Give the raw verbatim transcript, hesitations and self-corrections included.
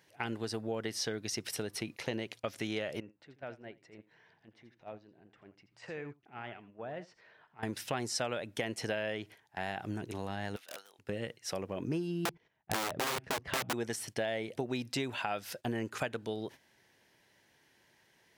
and was awarded Surrogacy Fertility Clinic of the Year in two thousand eighteen and two thousand twenty-two. I am Wes. I'm flying solo again today. Uh, I'm not going to lie a little, a little bit. It's all about me. Uh, Michael can't be with us today, but we do have an incredible